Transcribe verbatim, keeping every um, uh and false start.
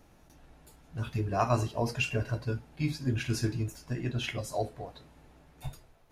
Nachdem Lara sich ausgesperrt hatte, rief sie den Schlüsseldienst, der ihr das Schloss aufbohrte.